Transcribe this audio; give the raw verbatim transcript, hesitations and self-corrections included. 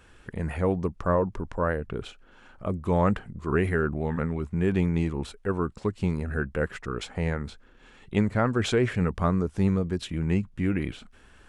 and held the proud proprietress, a gaunt, gray-haired woman with knitting needles ever clicking in her dexterous hands, in conversation upon the theme of its unique beauties.